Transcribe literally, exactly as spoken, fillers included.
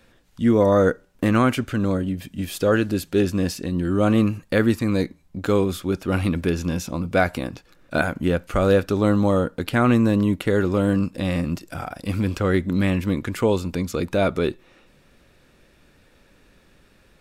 you are an entrepreneur. You've you've started this business and you're running everything that goes with running a business on the back end. Uh, you have, probably have to learn more accounting than you care to learn, and uh, inventory management controls and things like that. But